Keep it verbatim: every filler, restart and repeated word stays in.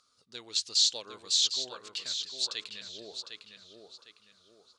There was the slaughter of a score of captives taken in war.